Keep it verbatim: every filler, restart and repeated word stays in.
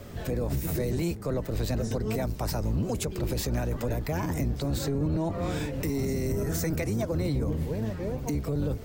pero feliz con los profesionales porque han pasado muchos profesionales por acá, entonces uno eh, se encariña con ellos y con los